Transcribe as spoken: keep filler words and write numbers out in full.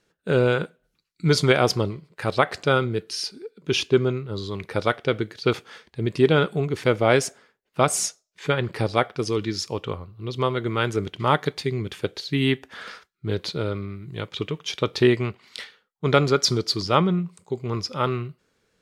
äh, müssen wir erstmal einen Charakter mit bestimmen, also so einen Charakterbegriff, damit jeder ungefähr weiß, was für einen Charakter soll dieses Auto haben. Und das machen wir gemeinsam mit Marketing, mit Vertrieb, mit ähm, ja, Produktstrategen. Und dann setzen wir zusammen, gucken uns an,